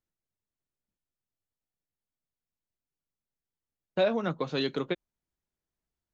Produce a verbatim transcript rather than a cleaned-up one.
¿Sabes una cosa? Yo creo que